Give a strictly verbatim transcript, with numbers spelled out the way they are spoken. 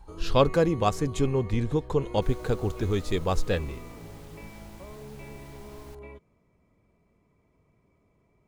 সরকারি বাসের জন্য দীর্ঘক্ষণ অপেক্ষা করতে হয়েছে বাসস্ট্যান্ডে।